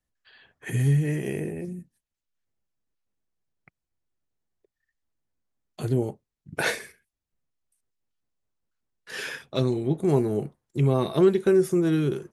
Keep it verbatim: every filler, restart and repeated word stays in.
へえ。あ、でも、あの、僕もあの、今、アメリカに住んでる